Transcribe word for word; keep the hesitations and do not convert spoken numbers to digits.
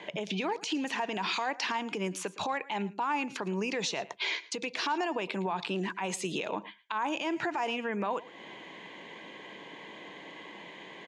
If your team is having a hard time getting support and buy-in from leadership to become an Awaken Walking I C U, I am providing remote